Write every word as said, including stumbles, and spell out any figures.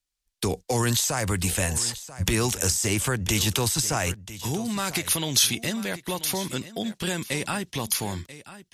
Door Orange Cyber Defense. Build a safer digital society. Hoe maak ik van ons VMware-platform een on-prem A I-platform?